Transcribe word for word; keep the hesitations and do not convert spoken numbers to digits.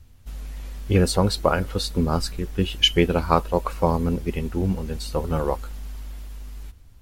Ihre Songs beeinflussten maßgeblich spätere Hard-Rock-Formen wie den Doom und den Stoner Rock.